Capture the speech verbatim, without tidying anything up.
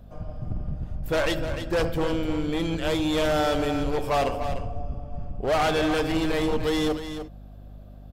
فعدة من أيام أخر. وعلى الذين يطيق